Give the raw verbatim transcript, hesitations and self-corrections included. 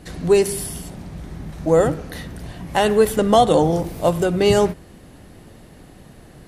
with work and with the model of the male